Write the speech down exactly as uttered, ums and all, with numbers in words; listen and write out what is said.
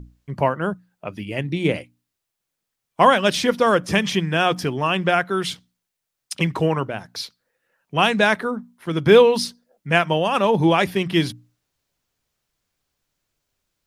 partner of the N B A. All right, let's shift our attention now to linebackers and cornerbacks. Linebacker for the Bills, Matt Milano, who I think is